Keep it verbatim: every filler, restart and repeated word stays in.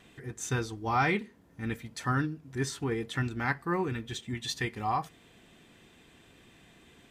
It says wide, and if you turn this way, it turns macro, and it just you just take it off.